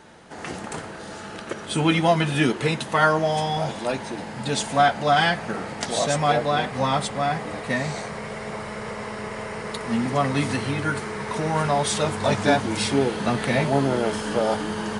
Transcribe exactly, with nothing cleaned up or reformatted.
So what do you want me to do? Paint the firewall? I'd like to. Just flat black or semi-black, gloss black? Okay. And you want to leave the heater core and all stuff like that? We should. Okay. I wonder if uh,